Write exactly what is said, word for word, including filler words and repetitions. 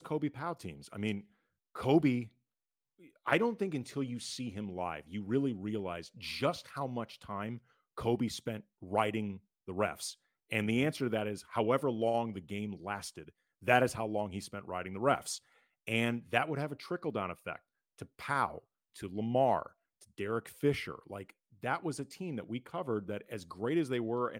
Kobe Powell teams. I mean, Kobe, I don't think until you see him live, you really realize just how much time Kobe spent writing the refs. And the answer to that is however long the game lasted, that is how long he spent writing the refs. And that would have a trickle-down effect to Powell, to Lamar, to Derek Fisher. Like, that was a team that we covered that, as great as they were and